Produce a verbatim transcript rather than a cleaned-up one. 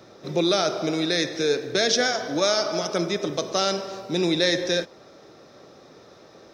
بلات من ولاية باجة ومعتمدية البطان من ولاية